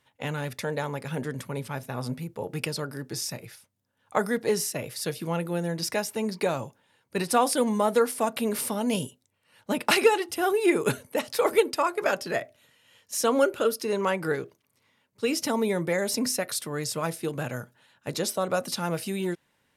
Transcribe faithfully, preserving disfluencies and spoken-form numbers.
and I've turned down like one hundred twenty-five thousand people because our group is safe. Our group is safe. So if you want to go in there and discuss things, go. But it's also motherfucking funny. Like, I got to tell you, that's what we're going to talk about today. Someone posted in my group, please tell me your embarrassing sex stories so I feel better. I just thought about the time a few years